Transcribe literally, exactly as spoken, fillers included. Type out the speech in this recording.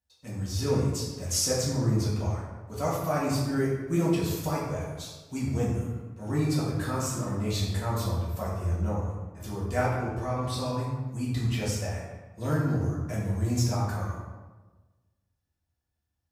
and resilience that sets Marines apart. With our fighting spirit, we don't just fight battles, we win them. Marines are the constant our nation counts on to fight the unknown. And through adaptable problem solving, we do just that. Learn more at marines dot com.